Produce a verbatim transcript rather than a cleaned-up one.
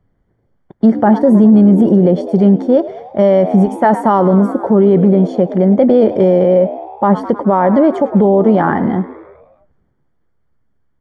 İlk başta zihninizi iyileştirin ki e, fiziksel sağlığınızı koruyabilin şeklinde bir e, başlık vardı ve çok doğru yani.